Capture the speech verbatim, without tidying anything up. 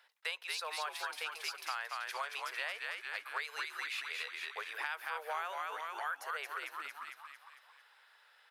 Thank you so much for taking some time to join me today. I greatly appreciate it. What you have for a while, you are today for free.